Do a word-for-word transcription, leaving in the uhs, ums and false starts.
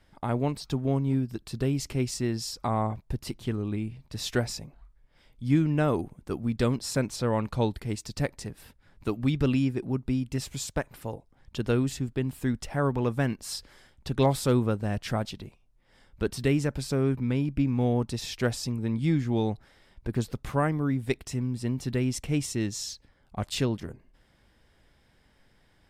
I wanted to warn you that today's cases are particularly distressing. You know that we don't censor on Cold Case Detective, that we believe it would be disrespectful to those who've been through terrible events to gloss over their tragedy. But today's episode may be more distressing than usual because the primary victims in today's cases are children.